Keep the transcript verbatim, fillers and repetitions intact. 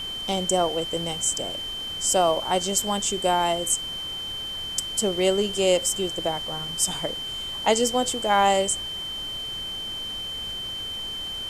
and dealt with the next day. So I just want you guys to really give, excuse the background, sorry. I just want you guys